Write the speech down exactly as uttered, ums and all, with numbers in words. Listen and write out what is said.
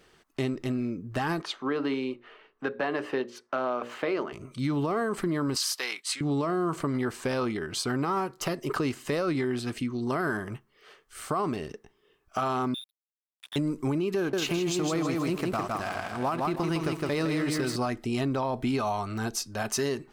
And and that's really the benefits of failing. You learn from your mistakes. You learn from your failures. They're not technically failures if you learn from it. Um, and we need to change, change the way, the way we, we think, think about, about that. that. A lot of people, lot of people think, think of failures as like the end all be all, and that's that's it.